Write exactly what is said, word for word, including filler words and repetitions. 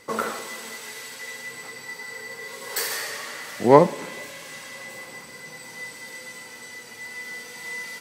Whoop.